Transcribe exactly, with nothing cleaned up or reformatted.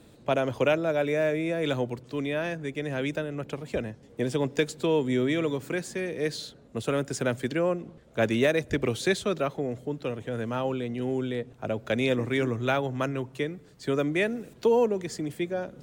para mejorar la calidad de vida y las oportunidades de quienes habitan en nuestras regiones. Y en ese contexto, Biobío lo que ofrece es no solamente ser anfitrión, gatillar este proceso de trabajo conjunto en las regiones de Maule, Ñuble, Araucanía, Los Ríos, Los Lagos, más Neuquén, sino también todo lo que significa